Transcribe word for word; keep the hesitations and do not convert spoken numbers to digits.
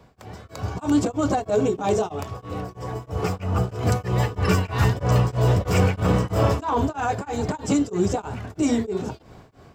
他们全部在等你拍照了。那我们再来看看清楚一下第一名。